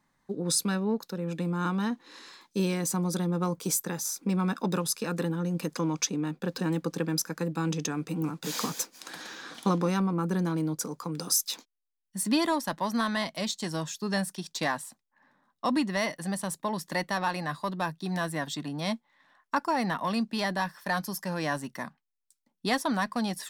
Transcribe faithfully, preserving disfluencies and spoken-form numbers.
úsmevu, ktorý vždy máme, je samozrejme veľký stres. My máme obrovský adrenalín, keď tlmočíme, preto ja nepotrebujem skakať bungee jumping napríklad. Lebo ja mám adrenalínu celkom dosť. S Vierou sa poznáme ešte zo študentských čias. Obidve sme sa spolu stretávali na chodbách gymnázia v Žiline, ako aj na olympiádach francúzskeho jazyka. Ja som nakoniec v